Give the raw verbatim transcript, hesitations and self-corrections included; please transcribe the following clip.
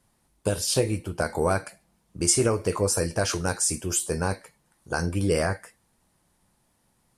Pertsegitutakoak, bizirauteko zailtasunak zituztenak, langileak...